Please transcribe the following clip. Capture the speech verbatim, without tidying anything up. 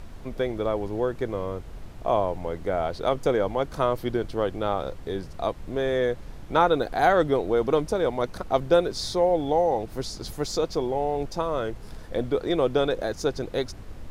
thing that I was working on. Oh my gosh, I'm telling you, my confidence right now is up, man. Not in an arrogant way, but I'm telling you, my I've done it so long for for such a long time, and you know, done it at such an ex